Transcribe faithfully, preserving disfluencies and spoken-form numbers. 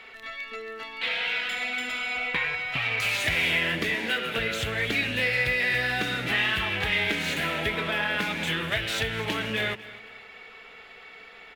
Stand in the place where you live. Now face no. Think about direction, wonder.